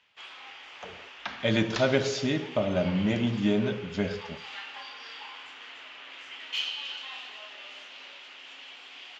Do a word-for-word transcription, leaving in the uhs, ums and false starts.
Elle est traversée par la Méridienne verte.